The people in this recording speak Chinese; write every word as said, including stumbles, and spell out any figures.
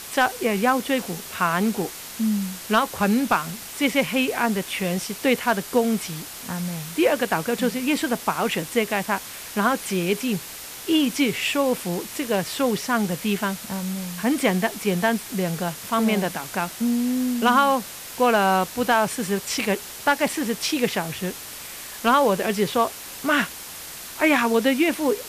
在腰椎骨、盘骨，嗯，然后捆绑这些黑暗的权势对他的攻击。阿们。第二个祷告就是耶稣的宝血遮盖他，然后洁净、医治、修复这个受伤的地方。阿们。很简单，简单两个方面的祷告。嗯。然后过了不到四十七个，大概四十七个小时，然后我的儿子说：“妈，哎呀，我的岳父